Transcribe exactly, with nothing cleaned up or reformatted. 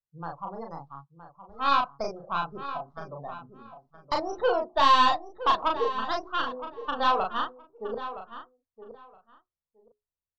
หมายความว่ายังไงคะหมายความว่าถ้าเป็นความผิดของทางโรงแรมอันนี้คือจะตัดความผิดมาให้ทางทางเราเหรอคะหรือเราเหรอคะหรือเราเหรอคะ